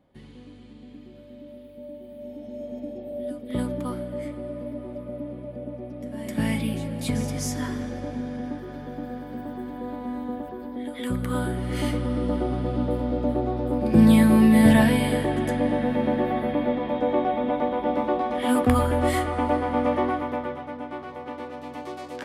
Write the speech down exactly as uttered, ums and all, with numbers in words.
Любовь творит чудеса. Любовь не умирает. Любовь